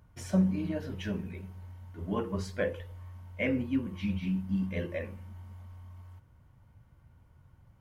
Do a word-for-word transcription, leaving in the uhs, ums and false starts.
In some areas of Germany, the word was spelled M U G G E L N.